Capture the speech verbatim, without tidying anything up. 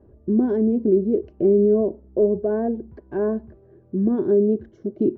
ma anyik mi yik enyo obal ak ma anyik chuki